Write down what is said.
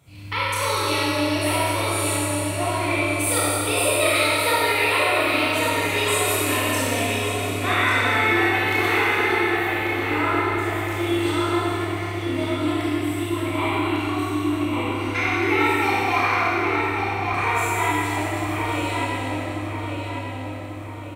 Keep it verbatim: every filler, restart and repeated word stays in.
I told you, you're a puss. Okay, so isn't the answer already? So please subscribe to it. Bye! Bye! Just click on the bell so you can see whenever we post new videos. And press the bell. Press that notification.